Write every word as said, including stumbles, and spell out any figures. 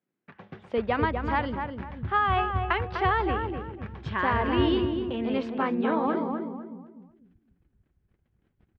Se llama, Se llama Charlie. Charlie. Hi, I'm Charlie. Charlie, Charlie en, en español. español.